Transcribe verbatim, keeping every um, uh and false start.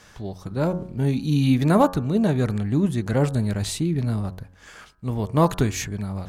плохо, да. Ну и виноваты мы, наверное, люди, граждане России виноваты. Ну вот, ну а кто еще виноват?